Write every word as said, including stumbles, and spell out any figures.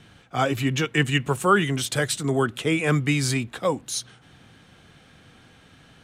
Uh, if, you if you'd prefer, you can just text in the word K M B Z Coats.